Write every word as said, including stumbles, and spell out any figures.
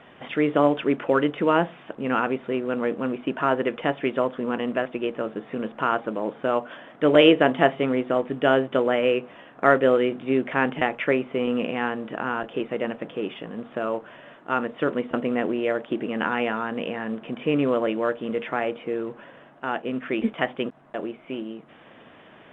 test results reported to us. You know, obviously when we, when we see positive test results, we want to investigate those as soon as possible. So delays on testing results does delay our ability to do contact tracing and uh, case identification. And so um, it's certainly something that we are keeping an eye on and continually working to try to uh, increase testing that we see.